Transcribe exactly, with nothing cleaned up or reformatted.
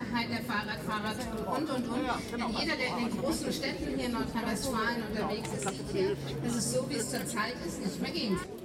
der Fahrradfahrer und und und. Denn jeder, der in den großen Städten hier in Nordrhein-Westfalen unterwegs ist, sieht hier, dass es so, wie es zurzeit ist, nicht mehr ging.